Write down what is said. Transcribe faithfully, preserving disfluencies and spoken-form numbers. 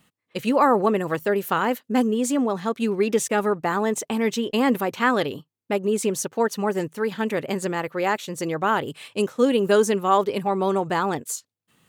If you are a woman over thirty-five, magnesium will help you rediscover balance, energy, and vitality. Magnesium supports more than three hundred enzymatic reactions in your body, including those involved in hormonal balance.